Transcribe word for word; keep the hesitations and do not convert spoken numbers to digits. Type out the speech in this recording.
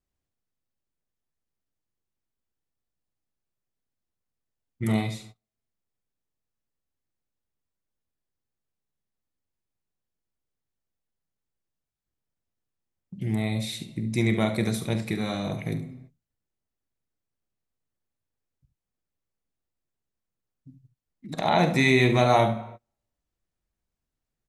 ماشي. ماشي، اديني بقى كده سؤال كده حلو. عادي بلعب.